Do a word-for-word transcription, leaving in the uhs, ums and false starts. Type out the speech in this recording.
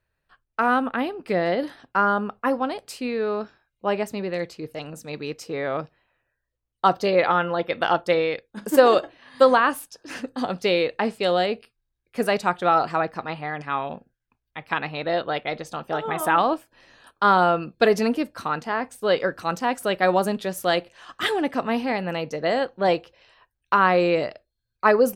Um, I am good. Um, I wanted to, well, I guess maybe there are two things maybe to update on, like, the update. So the last update, I feel like, because I talked about how I cut my hair and how I kind of hate it. Like, I just don't feel like oh. myself. Um, but I didn't give context, like, or context. Like, I wasn't just like, I want to cut my hair and then I did it. Like, I, I was